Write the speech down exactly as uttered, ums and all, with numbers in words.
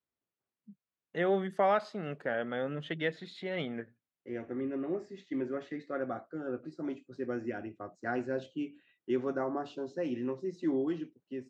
Eu ouvi falar assim, cara, mas eu não cheguei a assistir ainda. É, eu também ainda não assisti, mas eu achei a história bacana, principalmente por ser baseada em fatos reais. Acho que eu vou dar uma chance a ele. Não sei se hoje, porque